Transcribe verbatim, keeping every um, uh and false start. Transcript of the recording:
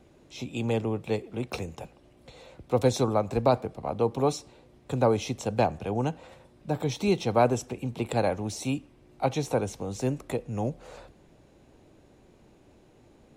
și e-mail-urile lui Clinton. Profesorul l-a întrebat pe Papadopoulos, când au ieșit să bea împreună, dacă știe ceva despre implicarea Rusiei, acesta răspunzând că nu,